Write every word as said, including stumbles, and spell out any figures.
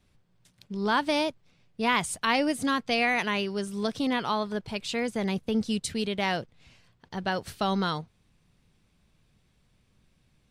Love it. Yes, I was not there, and I was looking at all of the pictures, and I think you tweeted out about FOMO.